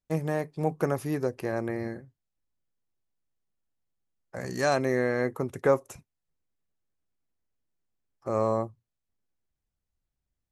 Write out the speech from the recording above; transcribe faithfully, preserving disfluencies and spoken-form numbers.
إيه هناك ممكن افيدك يعني. يعني كنت كابتن. اه.